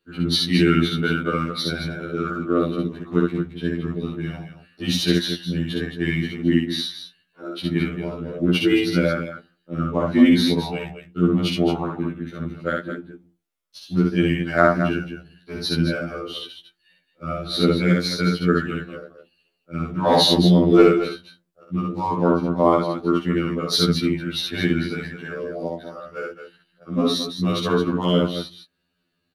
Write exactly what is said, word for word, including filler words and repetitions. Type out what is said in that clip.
The mosquitoes, bedbugs, and other relatively quick in particular Bolivia. These ticks may take days or weeks uh, to get alive, which means that uh, by feeding slowly, they're much more likely to become infected with any pathogen that's in that host. Uh, so that's, that's very good. Uh, they're also long-lived. Uh, Longbarn provides, of course, we know about seventeen hundred cicadas that can live a long time. But uh, most, most ours provides